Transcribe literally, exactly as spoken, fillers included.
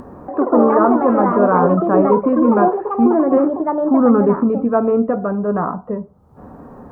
Con un'ampia maggioranza e le tesi marxiste furono definitivamente abbandonate.